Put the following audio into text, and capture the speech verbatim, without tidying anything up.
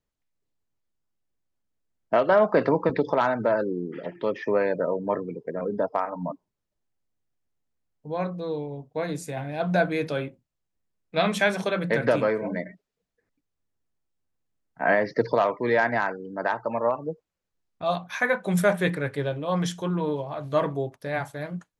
والله ممكن انت ممكن تدخل عالم بقى الابطال شويه بقى ومارفل وكده وابدا في عالم مارفل. برضه كويس، يعني ابدا بايه طيب؟ لا، انا مش عايز اخدها ابدا بالترتيب، بايرون فاهم؟ مان. عايز تدخل على طول يعني على المدعكه مره واحده. اه، حاجه تكون فيها فكره كده، اللي هو مش كله ضرب وبتاع، فاهم؟